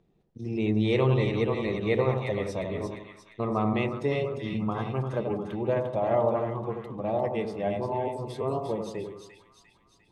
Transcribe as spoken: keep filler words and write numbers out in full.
Le dieron, le dieron, le dieron hasta que salió. Normalmente, y más nuestra cultura está ahora mismo acostumbrada a que si algo no funciona, pues se,